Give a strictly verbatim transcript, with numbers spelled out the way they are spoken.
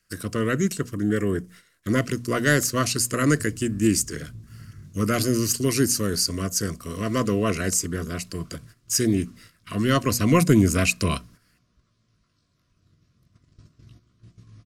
которую родители формируют, она предполагает с вашей стороны какие-то действия. Вы должны заслужить свою самооценку. Вам надо уважать себя за что-то, ценить. А у меня вопрос, а можно ни за что?